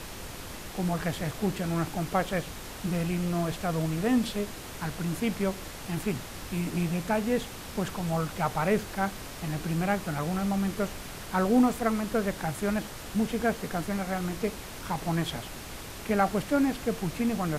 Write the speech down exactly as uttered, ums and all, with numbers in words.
como el que se escucha en unos compases del himno estadounidense al principio, en fin, y, y detalles pues como el que aparezca en el primer acto en algunos momentos algunos fragmentos de canciones, músicas de canciones realmente japonesas. Que la cuestión es que Puccini, cuando